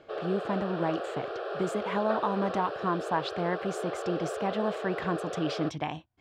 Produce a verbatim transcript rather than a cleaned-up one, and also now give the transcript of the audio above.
you find a right fit. Visit hello alma dot com slash therapy sixty to schedule a free consultation today.